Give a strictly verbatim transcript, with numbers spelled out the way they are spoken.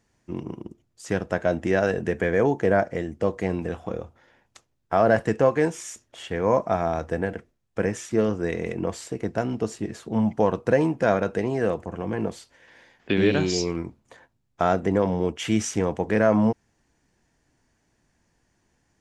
mm, cierta cantidad de, de P B U, que era el token del juego. Ahora este token s- llegó a tener precios de no sé qué tanto, si es un por treinta habrá tenido, por lo menos. ¿De Y veras? ha tenido muchísimo, porque era